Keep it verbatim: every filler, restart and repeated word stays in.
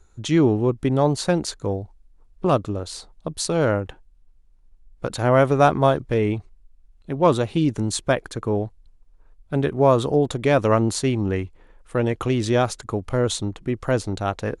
Duel would be nonsensical, bloodless, absurd. But however that might be, it was a heathen spectacle, and it was altogether unseemly for an ecclesiastical person to be present at it.